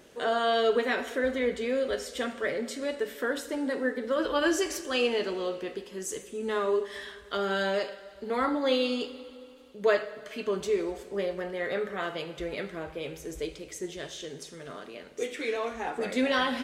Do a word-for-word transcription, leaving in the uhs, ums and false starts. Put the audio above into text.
Uh, without further ado, let's jump right into it. The first thing that we're going to, well, let's explain it a little bit, because if you know, uh, normally what people do when, when they're improving, doing improv games, is they take suggestions from an audience. Which we don't have We right do now. not